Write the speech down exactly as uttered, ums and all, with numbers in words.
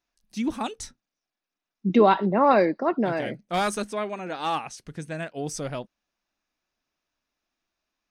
Do you hunt? Do I? No, God, no. Okay. Oh, that's why I wanted to ask, because then it also helps.